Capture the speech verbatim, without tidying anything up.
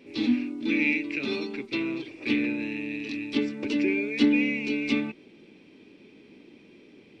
We talk about feelings, but do we mean?